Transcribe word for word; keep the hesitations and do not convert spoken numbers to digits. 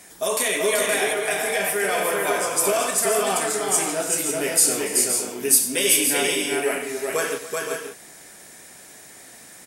Okay, we okay, are back. I think I figured out what it was. So I'll turn on. See, nothing's a mix, so this may not be right. But, but, but